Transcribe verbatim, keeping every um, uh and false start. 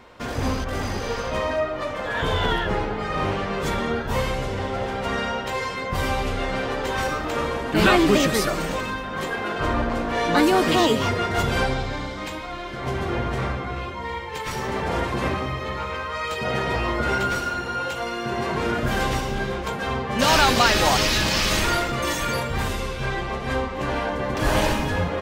Do not push yourself. Are you okay? Not on my watch.